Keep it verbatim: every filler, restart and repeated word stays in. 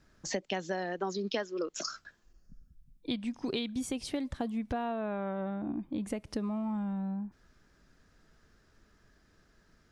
cette case, euh, dans une case ou l'autre. Et du coup, et bisexuel traduit pas euh, exactement... Euh...